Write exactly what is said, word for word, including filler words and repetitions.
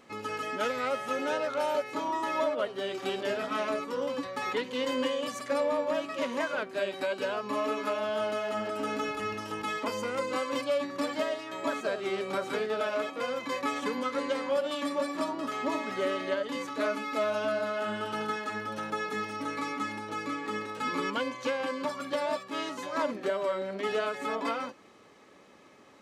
Nergatsu, nergatsu, wawayeki nergatsu, kikinmiska wawayki hegakay kallamurqa. Pasada villay kullay, wasarimas regrata, shumaqlla qorimutun, hukllalla iskanta. Mancha nuqllapis qamllawan nillasuqa,